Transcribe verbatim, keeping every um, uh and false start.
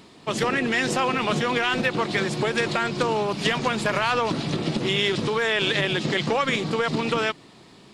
Emoción inmensa, una emoción grande porque después de tanto tiempo encerrado y tuve el, el, el COVID, estuve a punto de